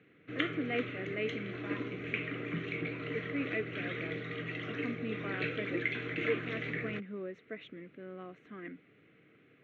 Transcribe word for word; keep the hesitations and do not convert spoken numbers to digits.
A little later, laid in his bag in secret, the three Oakdale girls, accompanied by our present, walked out of Wayne Hoore's freshman for the last time.